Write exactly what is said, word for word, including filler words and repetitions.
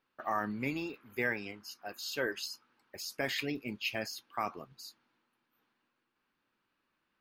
There are many variants of Circe, especially in chess problems.